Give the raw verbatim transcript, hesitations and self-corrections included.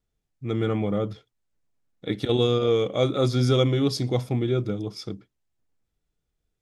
na minha namorada. É que ela, a- às vezes ela é meio assim com a família dela, sabe?